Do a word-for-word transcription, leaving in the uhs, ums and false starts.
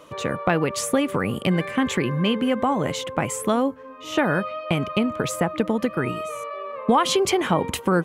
by which slavery in the country may be abolished by slow, sure, and imperceptible degrees. Washington hoped for a